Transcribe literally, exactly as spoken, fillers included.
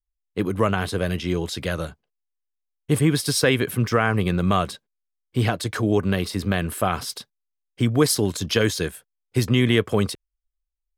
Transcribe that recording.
It would run out of energy altogether. If he was to save it from drowning in the mud, he had to coordinate his men fast. He whistled to Joseph, his newly appointed